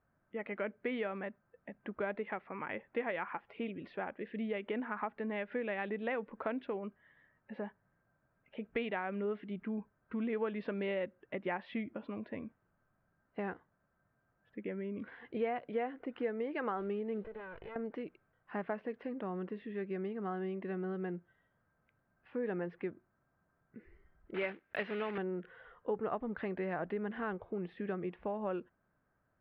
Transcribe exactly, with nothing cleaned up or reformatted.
jeg kan godt bede om, at, at du gør det her for mig. Det har jeg haft helt vildt svært ved, fordi jeg igen har haft den her, jeg føler, at jeg er lidt lav på kontoen. Altså, jeg kan ikke bede dig om noget, fordi du, du lever ligesom med, at, at jeg er syg og sådan nogle ting. Ja. Det giver mening. Ja, ja, det giver mega meget mening. Det der, jamen det har jeg faktisk ikke tænkt over, men det synes jeg giver mega meget mening, det der med, at man føler, man skal... Ja, altså når man åbner op omkring det her, og det, man har en kronisk sygdom i et forhold,